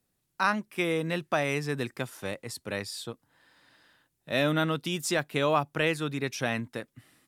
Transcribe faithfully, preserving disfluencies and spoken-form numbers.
anche nel paese del caffè espresso. È una notizia che ho appreso di recente.